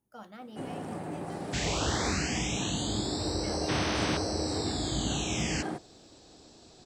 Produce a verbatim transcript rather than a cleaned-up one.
ก่อนหน้านี้ก็